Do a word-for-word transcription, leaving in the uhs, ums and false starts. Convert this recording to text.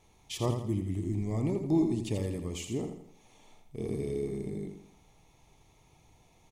Şark Bülbülü ünvanı bu hikayeyle başlıyor. Ee,